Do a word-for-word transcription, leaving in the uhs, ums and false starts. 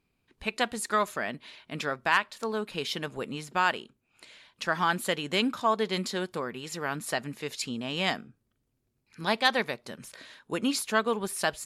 picked up his girlfriend, and drove back to the location of Whitney's body. Trahan said he then called it into authorities around seven fifteen a.m. Like other victims, Whitney struggled with substance